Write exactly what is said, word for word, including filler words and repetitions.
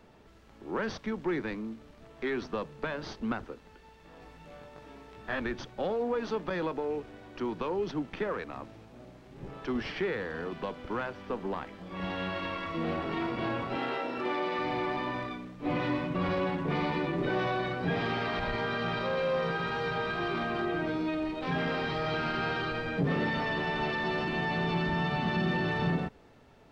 Rescue breathing is the best method. And it's always available to those who care enough to share the breath of life.